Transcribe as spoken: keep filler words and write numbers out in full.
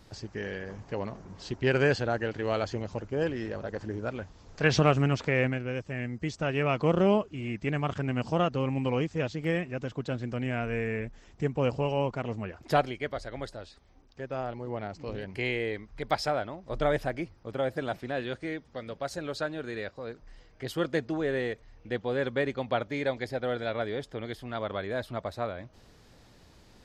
Así que, que bueno, si pierde será que el rival ha sido mejor que él y habrá que felicitarle. Tres horas menos que Medvedev en pista lleva Corro y tiene margen de mejora, todo el mundo lo dice, así que ya te escucha en sintonía de tiempo de juego Carlos Moya. Charly, ¿qué pasa? ¿Cómo estás? ¿Qué tal? Muy buenas, todo bien. Qué, qué pasada, ¿no? Otra vez aquí, otra vez en la final. Yo es que cuando pasen los años diré, joder, qué suerte tuve de, de poder ver y compartir, aunque sea a través de la radio, esto, ¿no? Que es una barbaridad, es una pasada, ¿eh?